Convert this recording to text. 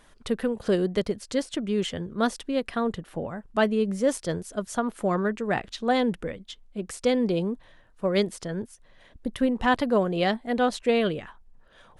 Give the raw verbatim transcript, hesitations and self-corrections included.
to conclude that its distribution must be accounted for by the existence of some former direct land bridge, extending, for instance, between Patagonia and Australia,